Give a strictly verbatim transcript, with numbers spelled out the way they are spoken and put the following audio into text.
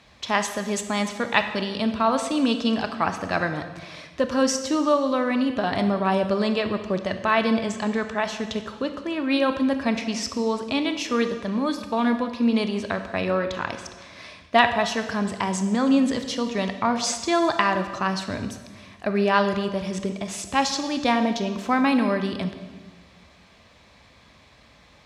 tests of his plans for equity in policy-making across the government. The Post's Tulo Olorunipa and Mariah Balingit report that Biden is under pressure to quickly reopen the country's schools and ensure that the most vulnerable communities are prioritized. That pressure comes as millions of children are still out of classrooms, a reality that has been especially damaging for minority and